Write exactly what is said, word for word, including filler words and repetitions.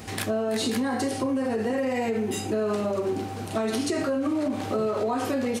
Și din acest punct de vedere, aș zice că nu o astfel de